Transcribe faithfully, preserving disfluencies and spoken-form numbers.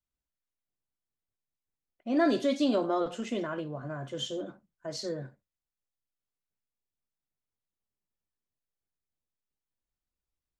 诶，那你最近有没有出去哪里玩啊？就是还是